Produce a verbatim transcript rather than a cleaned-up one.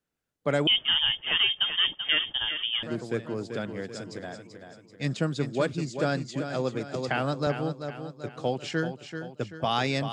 But I Luke Fickell has done here at Cincinnati. In terms of what he's done to elevate the talent level, the culture, the buy-in